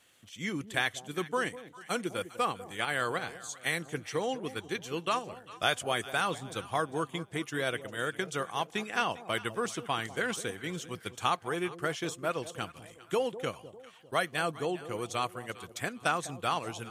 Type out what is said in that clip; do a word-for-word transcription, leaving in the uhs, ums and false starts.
You taxed to the brink, under the thumb of the I R S, and controlled with a digital dollar. That's why thousands of hardworking, patriotic Americans are opting out by diversifying their savings with the top-rated precious metals company, Goldco. Right now, Goldco is offering up to ten thousand dollars in